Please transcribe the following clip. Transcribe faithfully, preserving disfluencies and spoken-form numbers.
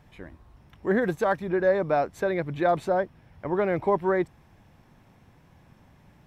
Shireen. We're here to talk to you today about setting up a job site, and we're going to incorporate